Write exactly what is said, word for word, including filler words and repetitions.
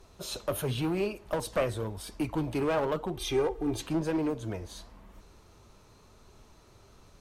Afegiu-hi els pèsols i continueu la cocció uns quinze minuts més.